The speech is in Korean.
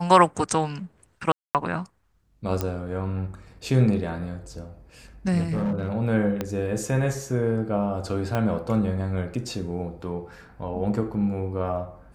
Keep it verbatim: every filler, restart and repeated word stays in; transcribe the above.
번거롭고 좀 그렇더라고요. 맞아요. 영 쉬운 일이 아니었죠. 네, 네. 그러면 오늘 이제 에스엔에스가 저희 삶에 어떤 영향을 끼치고 또 어, 원격 근무가